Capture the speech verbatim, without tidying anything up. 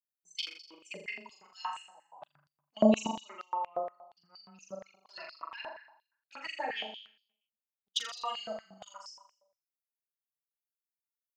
se sienten cómodas con un mismo color, con un mismo tipo de ropa, creo que está bien. Yo no conozco